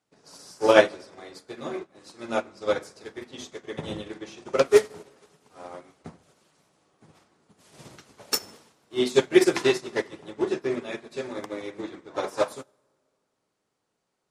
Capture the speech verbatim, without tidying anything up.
слайде за моей спиной. Семинар называется «Терапевтическое применение любящей доброты». И сюрпризов здесь никаких не будет. Именно эту тему мы будем пытаться обсудить.